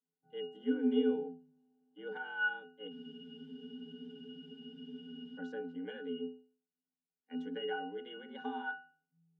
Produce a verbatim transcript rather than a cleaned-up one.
If you knew you have a percent humidity and today got really, really hot,